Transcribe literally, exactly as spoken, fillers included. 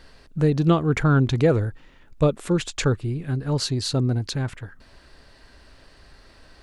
They did not return together, but first Turkey and Elsie some minutes after.